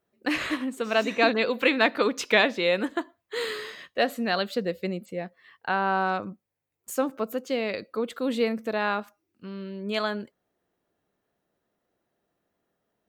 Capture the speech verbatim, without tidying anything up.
Som radikálne úprimná koučka žien. To je asi najlepšia definícia. A som v podstate koučkou žien, ktorá mm, nielen